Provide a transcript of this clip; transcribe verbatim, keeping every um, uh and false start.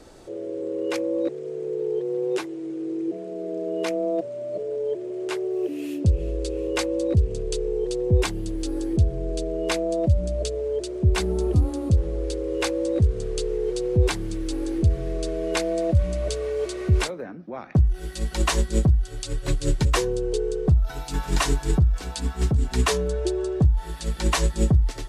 So then, why?